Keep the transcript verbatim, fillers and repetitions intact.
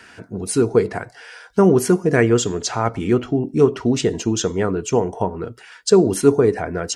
五次会谈。那五次会谈有什么差别，又凸又凸显出什么样的状况呢？这五次会谈呢、啊，